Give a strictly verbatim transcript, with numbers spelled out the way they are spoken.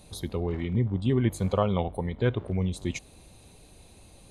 світової війни будівлі Центрального комітету комуністичної